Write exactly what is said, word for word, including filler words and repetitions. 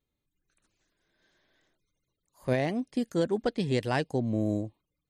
แขวงที่เกิดอุบัติเหตุหลายกว่าหมู่